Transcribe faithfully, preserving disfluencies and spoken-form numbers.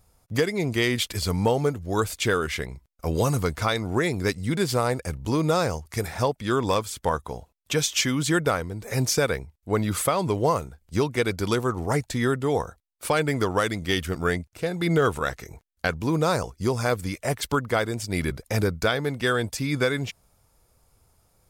Getting engaged is a moment worth cherishing. A one-of-a-kind ring that you design at Blue Nile can help your love sparkle. Just choose your diamond and setting. When you've found the one, you'll get it delivered right to your door. Finding the right engagement ring can be nerve-wracking. At Blue Nile, you'll have the expert guidance needed and a diamond guarantee that ensures...